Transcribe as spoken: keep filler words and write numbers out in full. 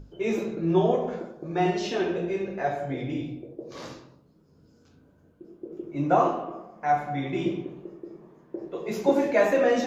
is not mentioned in F B D. In the F B D. तो इसको फिर कैसे मेंशन